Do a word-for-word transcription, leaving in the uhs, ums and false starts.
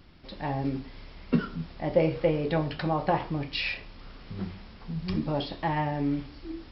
Um, uh, they they don't come out that much, mm-hmm. but um,